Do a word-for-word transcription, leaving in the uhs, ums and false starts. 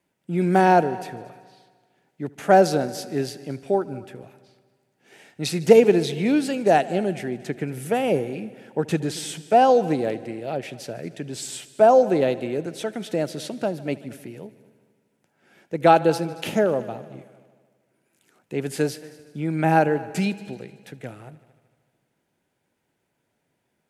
You matter to us. Your presence is important to us. You see, David is using that imagery to convey, or to dispel the idea, I should say, to dispel the idea that circumstances sometimes make you feel that God doesn't care about you. David says, you matter deeply to God.